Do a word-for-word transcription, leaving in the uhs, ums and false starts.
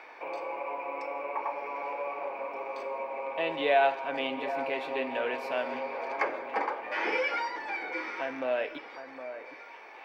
And yeah, I mean, just in case you didn't notice, I'm I'm uh I'm uh